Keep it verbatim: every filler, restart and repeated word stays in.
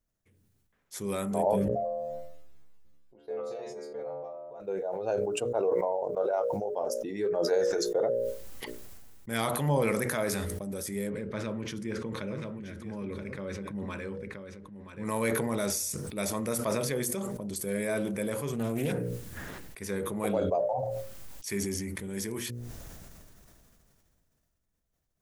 sudando y No, todo. usted no se desespera cuando, digamos, hay mucho calor, no, no le da como fastidio, no se desespera. Me daba como dolor de cabeza cuando así he, he pasado muchos días con calor, me da muchos como dolor de cabeza, como mareo, de cabeza, como mareo. Uno ve como las, las ondas pasar, ¿se ha visto? Cuando usted ve al- de lejos una vía, que se ve como Como el el... vapor. Sí, sí, sí, que uno dice, uy,